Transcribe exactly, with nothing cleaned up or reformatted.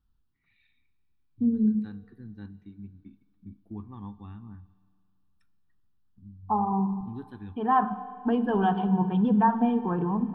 Nhưng mà dần Ừ. dần cứ dần dần thì mình bị bị cuốn vào nó quá mà Ờ, ừm, không dứt ra được. thế là bây giờ là thành một cái niềm đam mê của ấy đúng không?